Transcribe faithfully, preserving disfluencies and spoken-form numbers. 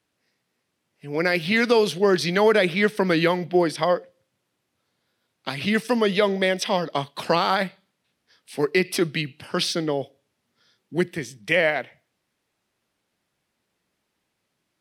And when I hear those words, you know what I hear from a young boy's heart? I hear from a young man's heart a cry for it to be personal with his dad.